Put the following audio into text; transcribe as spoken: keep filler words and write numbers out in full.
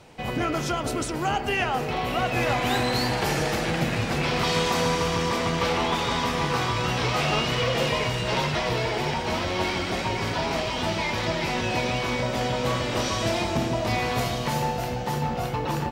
Up here on the drums, Mister Rod Dion. Rod Dion.